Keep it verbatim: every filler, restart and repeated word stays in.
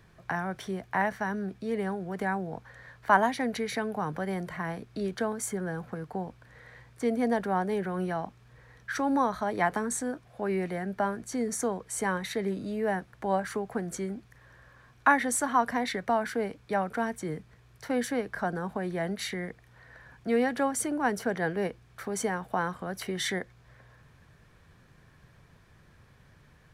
L P F M 一零五点五，法拉盛之声广播电台一周新闻回顾。今天的主要内容有：舒默和亚当斯呼吁联邦尽速向市立医院拨纾困金；二十四号开始报税要抓紧，退税可能会延迟；纽约州新冠确诊率出现缓和趋势。